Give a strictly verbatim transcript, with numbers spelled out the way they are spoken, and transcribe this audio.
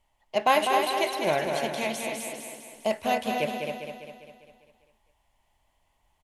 E, ben şu an tüketmiyorum, şekersiz, e, pankek yapıyorum.